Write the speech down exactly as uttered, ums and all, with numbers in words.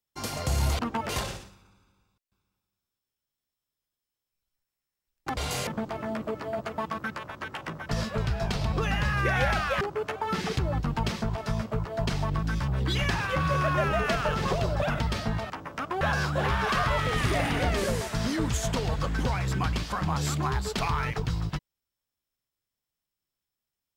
You stole the prize money from us last time.